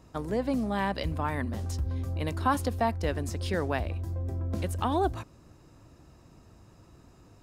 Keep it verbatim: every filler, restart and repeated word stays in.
a living lab environment in a cost-effective and secure way. It's all a part